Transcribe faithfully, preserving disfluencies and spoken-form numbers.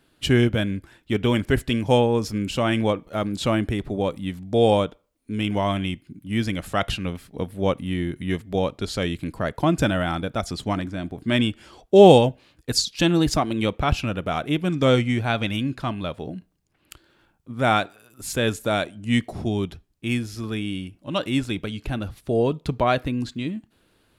YouTube and you're doing thrifting hauls and showing what um showing people what you've bought, meanwhile only using a fraction of, of what you you've bought just so you can create content around it. That's just one example of many. Or it's generally something you're passionate about, even though you have an income level that says that you could easily, or not easily, but you can afford to buy things new.